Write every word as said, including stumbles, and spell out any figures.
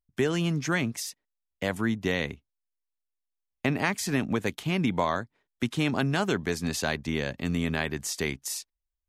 billion drinks every day. An accident with a candy bar became another business idea in the United States.